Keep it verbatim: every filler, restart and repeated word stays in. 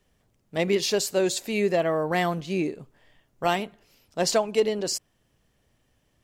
Maybe it's just those few that are around you, right? Let's don't get into